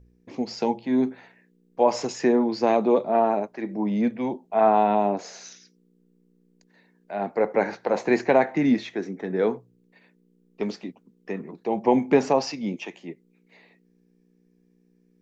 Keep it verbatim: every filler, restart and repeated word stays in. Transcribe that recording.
função que possa ser usado, atribuído às, para as três características, entendeu? Temos que, entendeu? Então, vamos pensar o seguinte aqui.